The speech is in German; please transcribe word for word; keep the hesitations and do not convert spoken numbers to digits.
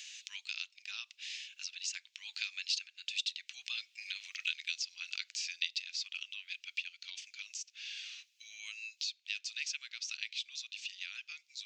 Brokerarten gab. Also wenn ich sage Broker, meine ich damit natürlich die Depotbanken, ne, wo du deine ganz normalen Aktien, E T Fs oder andere Wertpapiere kaufen kannst. Und ja, zunächst einmal gab es da eigentlich nur so die Filialbanken, so